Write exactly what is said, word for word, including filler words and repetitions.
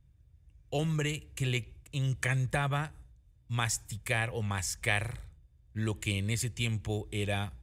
hombre que le encantaba masticar o mascar lo que en ese tiempo era